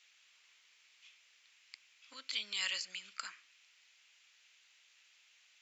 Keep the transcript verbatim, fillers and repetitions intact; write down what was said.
утренняя разминка